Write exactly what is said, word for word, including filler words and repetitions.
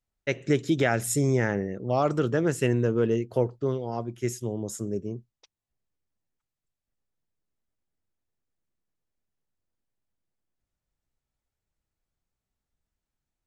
Ekle ki gelsin yani. Vardır değil mi senin de böyle korktuğun o abi kesin olmasın dediğin?